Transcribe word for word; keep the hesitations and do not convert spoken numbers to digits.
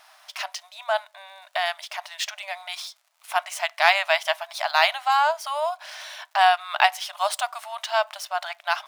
Ich kannte niemanden, ähm, ich kannte den Studiengang nicht, fand ich es halt geil, weil ich da einfach nicht alleine war, so. Ähm, als ich in Rostock gewohnt habe, das war direkt nach dem